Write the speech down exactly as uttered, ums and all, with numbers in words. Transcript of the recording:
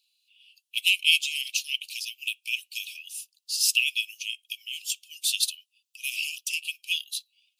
I gave A G I a try because I wanted better gut health, sustained energy, immune support system, but I hate taking pills.